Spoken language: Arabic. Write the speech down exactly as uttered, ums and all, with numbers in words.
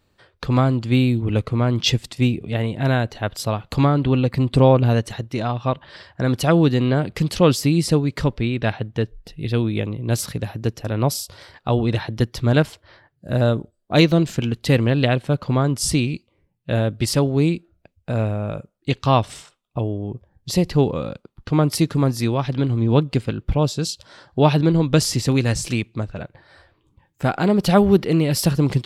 كوماند في ولا كوماند شيفت في؟ يعني أنا تعبت صراحة. كوماند ولا كنترول هذا تحدي آخر. أنا متعود إنه كنترول سي يسوي كوبي إذا حددت، يسوي يعني نسخ إذا حددت على نص أو إذا حددت ملف. آه أيضا في التيرمينال اللي عارفه كوماند سي آه بيسوي آه إيقاف، أو نسيت هو كوماند سي كوماند زي، واحد منهم يوقف البروسيس، واحد منهم بس يسوي لها سليب مثلا. فأنا متعود إني أستخدم